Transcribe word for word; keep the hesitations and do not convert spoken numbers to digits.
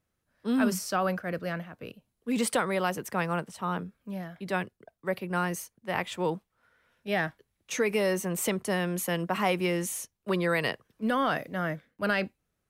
Mm. I was so incredibly unhappy. Well, you just don't realise it's going on at the time. Yeah. You don't recognise the actual yeah triggers and symptoms and behaviours when you're in it. No, no. When I